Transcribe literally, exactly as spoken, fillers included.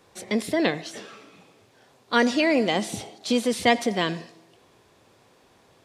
and sinners." On hearing this, Jesus said to them,